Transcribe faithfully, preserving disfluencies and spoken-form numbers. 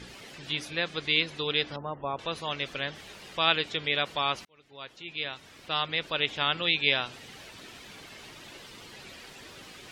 जिसलै विदेश दौरे थमां वापस औने परैंत भारत च मेरा पासपोर्ट गुआची गया तां में परेशान होई गया।